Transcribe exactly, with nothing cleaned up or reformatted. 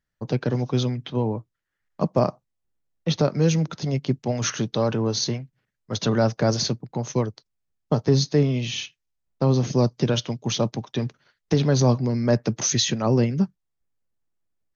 Até que era uma coisa muito boa. Opa, está, mesmo que tinha que ir para um escritório assim, mas trabalhar de casa é sempre um conforto. Pá, tens, tens, estavas a falar de tiraste um curso há pouco tempo. Tens mais alguma meta profissional ainda?